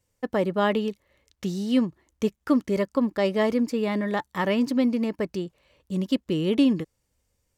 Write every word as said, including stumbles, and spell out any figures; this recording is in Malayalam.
പരിപാടിയിൽ തീയും തിക്കും തിരക്കും കൈകാര്യം ചെയ്യാനുള്ള അറേഞ്ച്മെൻറിനെപ്പറ്റി എനിക്ക് പേടിണ്ട്.